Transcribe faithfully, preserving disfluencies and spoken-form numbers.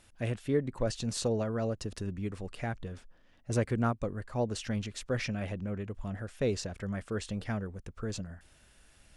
I had feared to question Sola relative to the beautiful captive, as I could not but recall the strange expression I had noted upon her face after my first encounter with the prisoner.